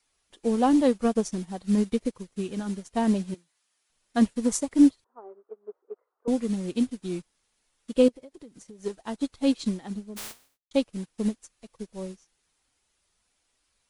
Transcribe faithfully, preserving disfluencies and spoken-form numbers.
But Orlando Brotherson had no difficulty in understanding him, and for the second time in this extraordinary interview he gave evidences of agitation and of a mind shaken from its equipoise.